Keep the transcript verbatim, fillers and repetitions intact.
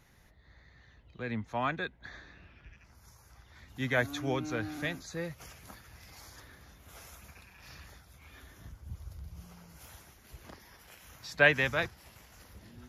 Let him find it. You go towards the fence there. Stay there, babe.